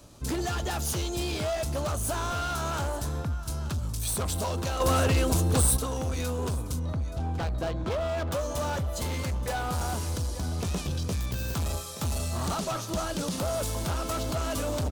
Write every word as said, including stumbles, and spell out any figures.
Глядя в синие глаза, все, что говорил, впустую, когда не было тебя. Обошла любовь, обошла любовь.